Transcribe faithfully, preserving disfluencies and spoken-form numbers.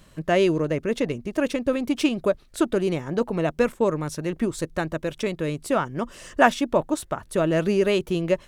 euro dai precedenti trecentoventicinque, sottolineando come la performance del più settanta per cento a inizio anno lasci poco spazio al re-rating,